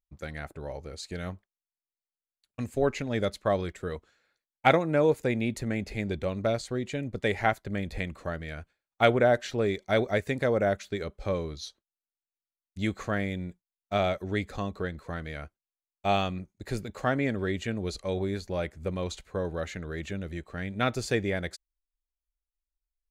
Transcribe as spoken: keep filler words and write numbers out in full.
something after all this, you know? Unfortunately, that's probably true. I don't know if they need to maintain the Donbass region, but they have to maintain Crimea. I would actually, I, I think I would actually oppose Ukraine uh, reconquering Crimea. Um, because the Crimean region was always like the most pro-Russian region of Ukraine. Not to say the annexation